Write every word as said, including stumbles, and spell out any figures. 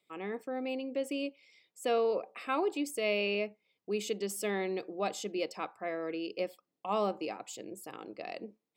honor for remaining busy. So how would you say we should discern what should be a top priority if all of the options sound good?